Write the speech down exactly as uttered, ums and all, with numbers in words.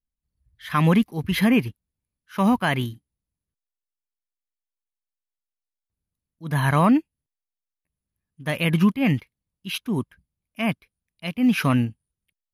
সামরিক অফিসারের সহকারী। উদাহরণ: the adjutant stood at attention.